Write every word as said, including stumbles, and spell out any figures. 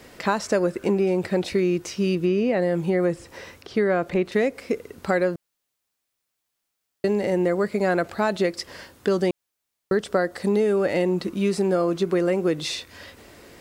Costa with Indian Country T V, and I'm here with Kira Patrick, part of and they're working on a project building a birch bark canoe and using the Ojibwe language.